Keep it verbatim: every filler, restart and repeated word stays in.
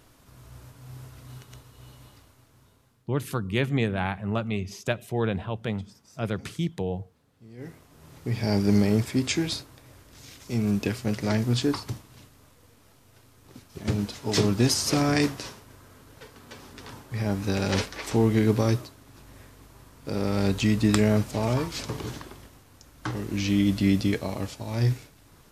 Lord, forgive me of that and let me step forward in helping other people. Here we have the main features in different languages. And over this side, we have the four gigabyte uh, G D D R five or G D D R five.